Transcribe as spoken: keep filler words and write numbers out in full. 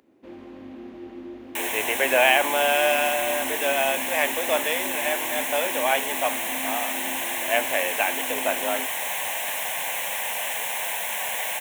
Thì thì bây giờ em bây giờ cứ hẹn cuối tuần đấy em em tới chỗ anh em tập. Đó. Em sẽ giải thích tường tận cho anh.